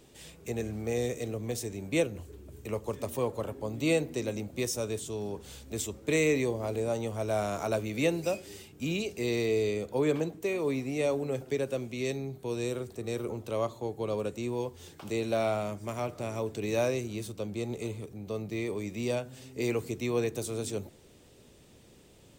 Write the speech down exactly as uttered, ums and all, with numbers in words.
en, el mes, en los meses de invierno, en los cortafuegos correspondientes, la limpieza de, su, de sus predios aledaños a la, a la vivienda y eh, obviamente hoy día uno espera también poder tener un trabajo colaborativo de las más altas autoridades y eso también es donde hoy día es el objetivo de esta asociación.